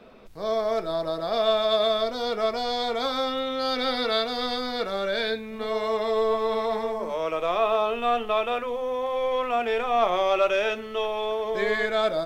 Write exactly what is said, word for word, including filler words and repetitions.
la la la la la la la la la